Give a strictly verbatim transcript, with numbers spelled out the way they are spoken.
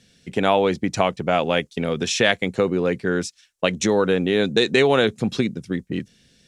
it can always be talked about, like, you know, the Shaq and Kobe Lakers, like Jordan. You know, they, they want to complete the three-peat.